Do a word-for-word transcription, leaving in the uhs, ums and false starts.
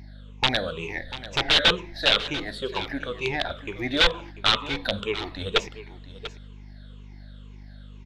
होने वाली है। सबटाइटल से आपकी एसईओ कंप्लीट होती है, आपकी वीडियो आपकी कंप्लीट होती है। जैसे